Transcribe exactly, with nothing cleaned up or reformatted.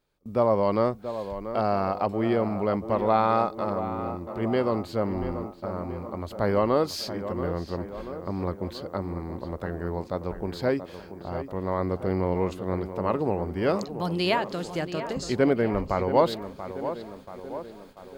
de la dona. Uh, avui en volem parlar um, primer doncs, amb, amb, amb Espai Dones i també doncs, amb, amb, la, amb, amb la tècnica d'igualtat del Consell. Uh, per una banda tenim la Dolors Fernández Tamargo, molt bon dia. Bon dia a tots i a totes. I també tenim l'Amparo Bosch.